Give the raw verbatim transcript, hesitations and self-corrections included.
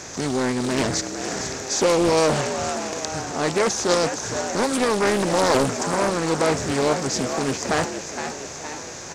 me wearing a mask. So, uh, I guess, uh, it's only gonna rain tomorrow. Tomorrow I'm gonna go back to the office and finish packing.